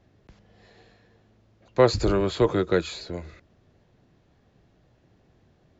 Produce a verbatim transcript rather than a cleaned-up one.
пастора высокое качество